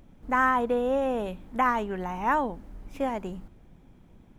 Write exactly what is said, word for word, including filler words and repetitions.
ได้เด้ได้อยู่แล้วเชื่อดิ